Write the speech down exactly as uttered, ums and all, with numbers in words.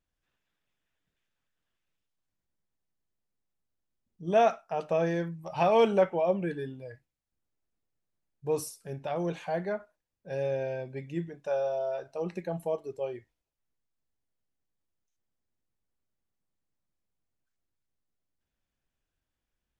لا طيب هقول لك وامري لله. بص انت اول حاجه، آه بتجيب انت انت قلت كام فرد طيب؟